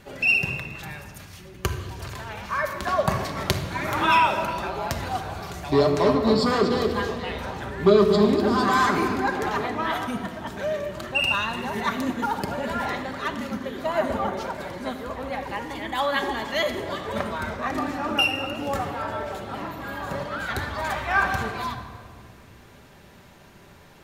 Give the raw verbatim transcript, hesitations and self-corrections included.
Điểm đối với Kỳ Sơn mười chín hai ba. Cảnh này nó đâu răng là thế.